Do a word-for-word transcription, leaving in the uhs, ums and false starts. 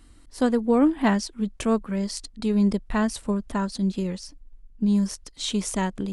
So the world has retrogressed during the past four thousand years, mused she sadly.